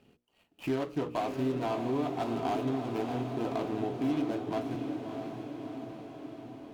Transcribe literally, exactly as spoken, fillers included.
Giorgio Bassi nahm nur an einem Rennen der Automobil-Weltmeisterschaft teil.